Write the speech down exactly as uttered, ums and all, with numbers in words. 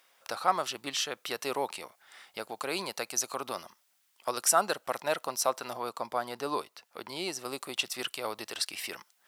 птахами вже більше п'яти років, як в Україні, так і за кордоном. Олександр – партнер консалтингової компанії Deloitte, однієї з великої четвірки аудиторських фірм.